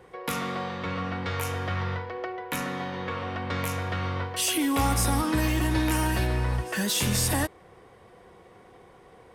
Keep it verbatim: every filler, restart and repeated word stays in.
She walks on late at night, as she said.